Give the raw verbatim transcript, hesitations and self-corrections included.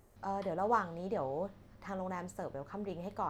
เอ่อเดี๋ยวระหว่างนี้เดี๋ยวทางโรงแรมเสิร์ฟเวลคัมดริงก์ให้ก่อน